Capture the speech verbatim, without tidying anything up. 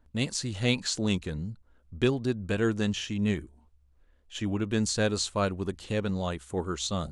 Nancy Hanks Lincoln builded better than she knew. She would have been satisfied with a cabin life for her son.